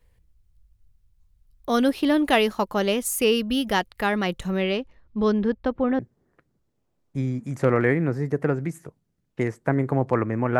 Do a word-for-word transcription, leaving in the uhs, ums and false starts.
অনুশীলনকাৰীসকলে চেইবি গাটকাৰ মাধ্যমেৰে বন্ধুত্বপূৰ্ণ Y, y solo leer y no sé si ya te lo has visto, que es también como por lo mismo lado.